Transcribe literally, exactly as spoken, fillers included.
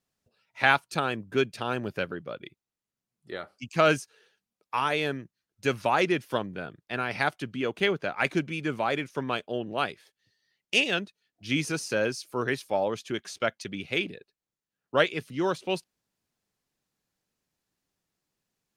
halftime good time with everybody. Yeah. Because I am divided from them, and I have to be okay with that. I could be divided from my own life. And Jesus says for his followers to expect to be hated, right? If you're supposed